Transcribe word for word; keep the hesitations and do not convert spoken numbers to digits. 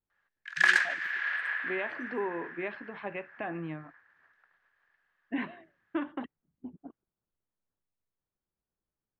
بياخدوا بياخدوا حاجات تانية بقى.